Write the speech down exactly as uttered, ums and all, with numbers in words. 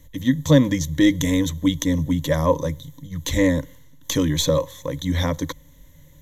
if you're playing these big games week in, week out, like you can't kill yourself. Like you have to